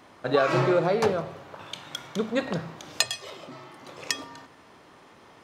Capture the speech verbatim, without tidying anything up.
Bây giờ cũng chưa thấy không? Nhúc nhích nè.